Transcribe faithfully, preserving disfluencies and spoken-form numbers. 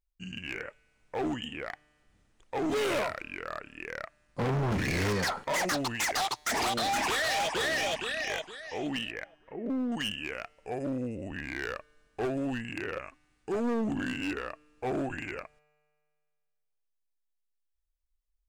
Yeah. Oh yeah. Oh yeah. Yeah. Yeah. Oh yeah. Oh yeah. Oh yeah. Oh yeah. Oh yeah. Oh yeah. Oh yeah. Oh yeah.